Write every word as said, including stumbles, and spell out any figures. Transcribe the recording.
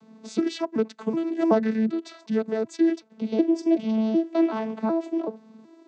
Ich hab mit Kunden immer geredet, die hat mir erzählt, wie hätten sie mit ihnen beim Einkaufen um.